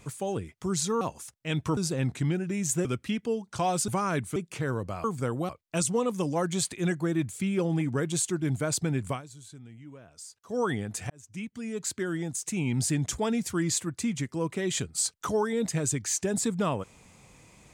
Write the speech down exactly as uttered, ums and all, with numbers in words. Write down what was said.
fully preserve health and purpose and communities that the people cause provide for they care about serve their wealth. As one of the largest integrated fee-only registered investment advisors in the U S, Corient has deeply experienced teams in twenty-three strategic locations. Corient has extensive knowledge